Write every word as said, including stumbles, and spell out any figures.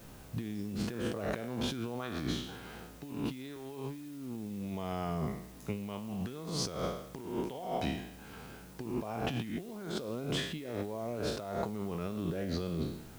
de tempo para cá não precisou mais disso, porque houve uma, uma mudança para o top por parte de um restaurante que agora está comemorando dez anos